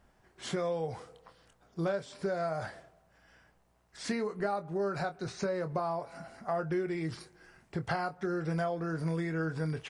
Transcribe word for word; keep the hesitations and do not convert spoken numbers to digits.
So let's uh, see what God's Word has to say about our duties to pastors and elders and leaders in the church.